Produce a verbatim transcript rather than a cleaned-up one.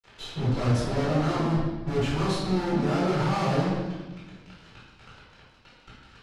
It isolates a mountain which must be rather high